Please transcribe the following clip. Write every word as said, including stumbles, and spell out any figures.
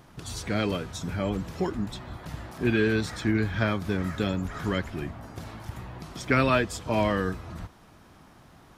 skylights and how important it is to have them done correctly. Skylights are